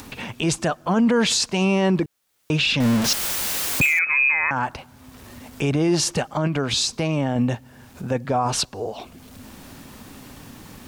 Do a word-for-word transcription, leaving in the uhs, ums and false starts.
is to understand Galatians. It is to understand the gospel.